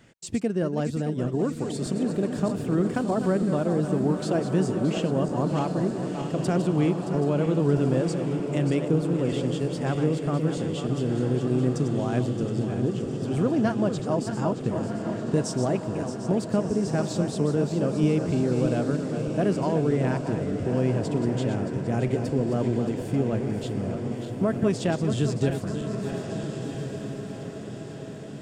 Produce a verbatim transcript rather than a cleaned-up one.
Speaking of the lives of that younger workforce, so somebody's going to come through, and kind of our bread and butter is the worksite visit. We show up on property a couple times a week, or whatever the rhythm is, and make those relationships, have those conversations, and really lean into the lives of those individuals. There's really not much else out there that's like this. Most companies have some sort of, you know, E A P or whatever. That is all reactive. The employee has to reach out. They've got to get to a level where they feel like reaching out. Marketplace Chaplain is just different.